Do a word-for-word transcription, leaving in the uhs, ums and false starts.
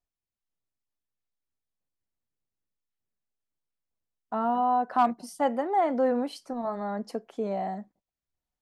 Aa, kampüse değil mi? Duymuştum onu. Çok iyi.